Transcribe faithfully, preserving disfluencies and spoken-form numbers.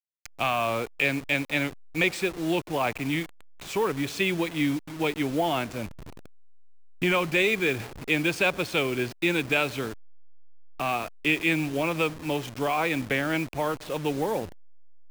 uh, and, and, and it makes it look like, and you sort of, you see what you what you want. And, you know, David in this episode is in a desert, uh, in one of the most dry and barren parts of the world.